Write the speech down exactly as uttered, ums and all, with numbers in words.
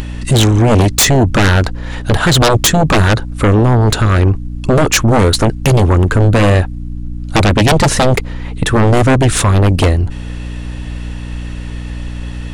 is really too bad, and has been too bad for a long time, much worse than anyone can bear, and I begin to think it will never be fine again.